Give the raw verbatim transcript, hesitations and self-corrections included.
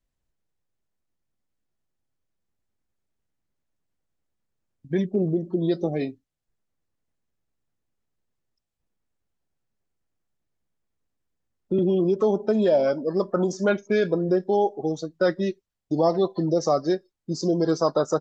बिल्कुल बिल्कुल, ये तो है ही। हम्म हम्म, ये तो होता ही है। मतलब पनिशमेंट से बंदे को हो सकता है कि दिमाग में खुंदस आ जाए कि इसने मेरे साथ ऐसा